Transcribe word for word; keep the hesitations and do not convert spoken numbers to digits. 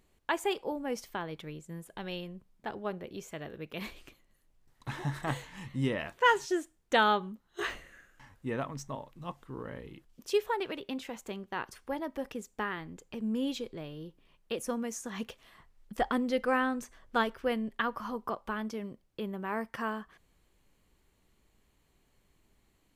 I say almost valid reasons. I mean, that one that you said at the beginning. Yeah. That's just dumb. Yeah, that one's not, not great. Do you find it really interesting that when a book is banned, immediately it's almost like the underground, like when alcohol got banned in, in America?